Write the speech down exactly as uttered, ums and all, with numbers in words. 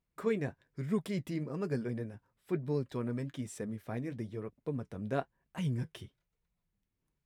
ꯑꯩꯈꯣꯏꯅ rookie team ꯑꯃꯒ ꯂꯣꯏꯅꯅ ꯐꯨꯠꯕꯣꯜ ꯇꯣꯔꯅꯥꯃꯦꯟꯠꯀꯤ ꯁꯦꯃꯤ-ꯐꯥꯏꯅꯦꯜꯗ ꯌꯧꯔꯛꯄ ꯃꯇꯝꯗ ꯑꯩ ꯉꯛꯈꯤ ꯫